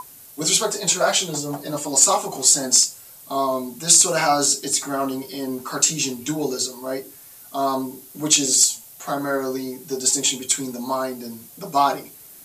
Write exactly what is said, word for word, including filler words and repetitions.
With respect to interactionism, in a philosophical sense, um, this sort of has its grounding in Cartesian dualism, right? Um, which is primarily the distinction between the mind and the body.